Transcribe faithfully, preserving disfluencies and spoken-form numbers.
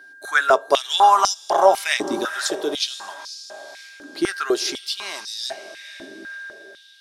quella parola profetica, versetto diciannove. Pietro ci tiene